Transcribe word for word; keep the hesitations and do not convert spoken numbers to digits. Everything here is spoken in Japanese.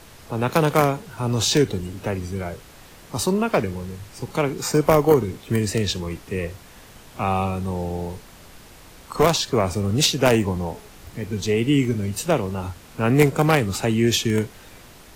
まあ、なかなかあのシュートに至りづらい。まあ、その中でもね、そこからスーパーゴール決める選手もいて、あの、詳しくはその西大吾の、えっと、J リーグのいつだろうな、何年か前の最優秀